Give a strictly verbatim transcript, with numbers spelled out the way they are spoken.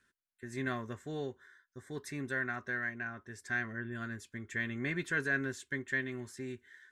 because you know the full the full teams aren't out there right now at this time early on in spring training. Maybe towards the end of spring training we'll see